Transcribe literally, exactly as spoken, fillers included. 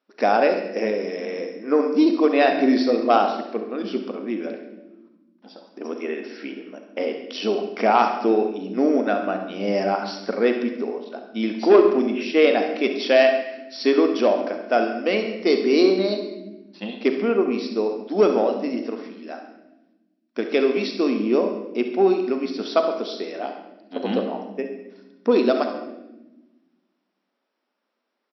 care, eh, non dico neanche di salvarsi, però non di sopravvivere. Devo dire, il film è giocato in una maniera strepitosa. Il colpo di scena che c'è se lo gioca talmente bene, sì, che poi l'ho visto due volte dietro fila, perché l'ho visto io e poi l'ho visto sabato sera, sabato mm-hmm. notte, poi la mattina